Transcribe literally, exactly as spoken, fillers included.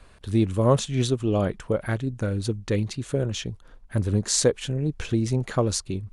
To the advantages of light were added those of dainty furnishing and an exceptionally pleasing colour scheme,